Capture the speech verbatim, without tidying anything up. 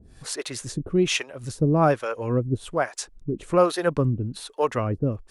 It is the secretion of the saliva or of the sweat, which flows in abundance or dries up.